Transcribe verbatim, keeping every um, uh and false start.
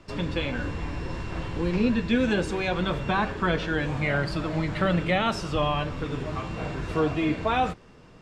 container. We need to do this so we have enough back pressure in here so that when we turn the gases on for the for the plasma